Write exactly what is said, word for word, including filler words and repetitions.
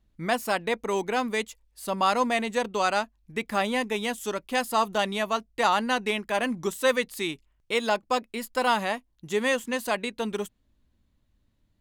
ਮੈਂ ਸਾਡੇ ਪ੍ਰੋਗਰਾਮ ਵਿੱਚ ਸਮਾਰੋਹ ਮੈਨੇਜਰ ਦੁਆਰਾ ਦਿਖਾਈਆਂ ਗਈਆਂ ਸੁਰੱਖਿਆ ਸਾਵਧਾਨੀਆਂ ਵੱਲ ਧਿਆਨ ਨਾ ਦੇਣ ਕਾਰਨ ਗੁੱਸੇ ਵਿੱਚ ਸੀ। ਇਹ ਲਗਭਗ ਇਸ ਤਰ੍ਹਾਂ ਹੈ ਜਿਵੇਂ ਉਸ ਨੇ ਸਾਡੀ ਤੰਦਰੁਸਤੀ